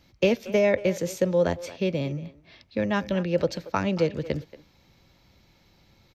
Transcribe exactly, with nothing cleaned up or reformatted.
If there is a symbol that's hidden, you're not going to be able to find it within